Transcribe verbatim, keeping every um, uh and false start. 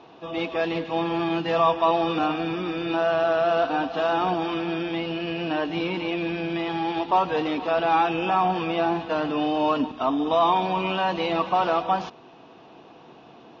ربك لتنذر قوما ما أتاهم من نذير من قبلك لعلهم يهتدون الله الذي خلق